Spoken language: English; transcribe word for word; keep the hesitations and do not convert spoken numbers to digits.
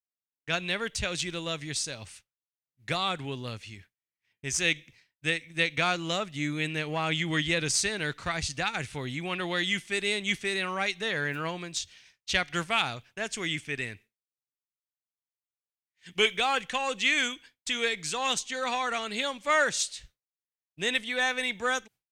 God never tells you to love yourself. God will love you. It said that, that God loved you and that while you were yet a sinner, Christ died for you. You wonder where you fit in? You fit in right there in Romans chapter five. That's where you fit in. But God called you to exhaust your heart on Him first. And then if you have any breath